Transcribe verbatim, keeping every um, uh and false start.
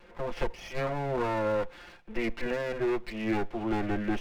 conception euh, des plans, là, puis euh, pour le, le, le